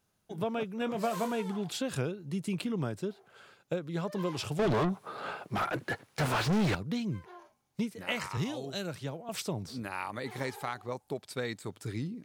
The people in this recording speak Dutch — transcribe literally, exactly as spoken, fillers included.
Waarmee ik, nee, maar waar, waarmee ik bedoel te zeggen, die tien kilometer, uh, je had hem wel eens gewonnen, maar d- dat was niet jouw ding. Niet nou, echt heel erg jouw afstand. Nou, maar ik reed vaak wel top twee, top drie.